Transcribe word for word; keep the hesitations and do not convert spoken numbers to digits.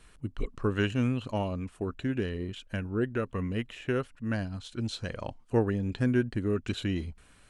We put provisions on for two days and rigged up a makeshift mast and sail, for we intended to go to sea.